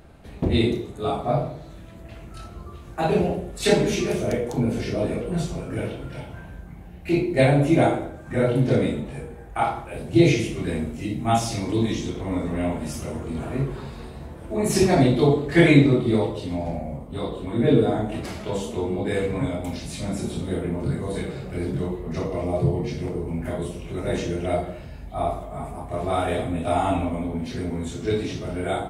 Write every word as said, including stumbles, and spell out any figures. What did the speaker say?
E l'A P A abbiamo, siamo riusciti a fare, come faceva lei, una scuola gratuita che garantirà gratuitamente a dieci studenti, massimo dodici se ne troviamo di straordinari, un insegnamento credo di ottimo, di ottimo livello e anche piuttosto moderno nella concezione, nel senso che avremo delle cose, per esempio ho già parlato oggi proprio con un capo struttura, lei ci verrà a, a, a parlare a metà anno, quando cominceremo con i soggetti, ci parlerà